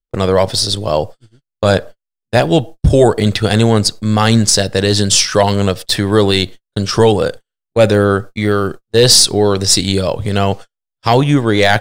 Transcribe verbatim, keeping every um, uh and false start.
another office as well. Mm-hmm. But that will pour into anyone's mindset that isn't strong enough to really control it, whether you're this or the C E O. You know, how you react